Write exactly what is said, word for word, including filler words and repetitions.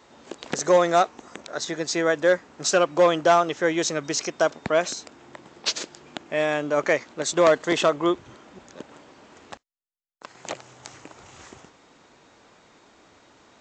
it's going up, as you can see right there, instead of going down if you're using a biscuit type of press. And okay, let's do our three shot group.